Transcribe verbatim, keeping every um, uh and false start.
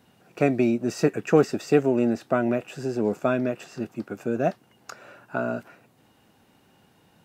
It can be the set, a choice of several inner sprung mattresses or a foam mattress if you prefer that. Uh,